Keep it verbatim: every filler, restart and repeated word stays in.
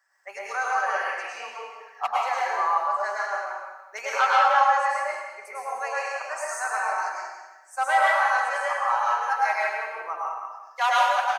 लेकिन पूरा अब लेकिन अब इसमें होगा ये समय बनाना है, समय बनाने से क्या होगा